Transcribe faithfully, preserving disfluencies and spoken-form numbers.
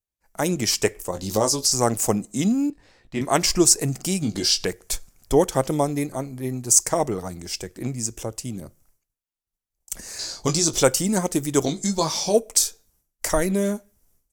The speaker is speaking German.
eingesteckt war. Die war sozusagen von innen dem Anschluss entgegengesteckt. Dort hatte man den, den, das Kabel reingesteckt, in diese Platine. Und diese Platine hatte wiederum überhaupt keine